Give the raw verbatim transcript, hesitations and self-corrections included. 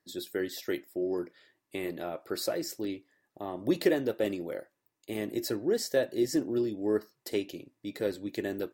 It's just very straightforward and uh, precisely, um, we could end up anywhere. And it's a risk that isn't really worth taking because we could end up